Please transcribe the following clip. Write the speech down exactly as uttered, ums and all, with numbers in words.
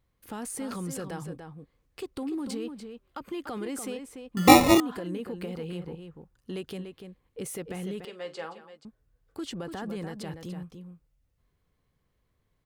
فاس سے غمزدہ ہوں کہ تم مجھے اپنے کمرے سے باہر نکلنے کو کہہ رہے ہو، لیکن اس سے پہلے کہ میں جاؤں کچھ بتا دینا چاہتی ہوں۔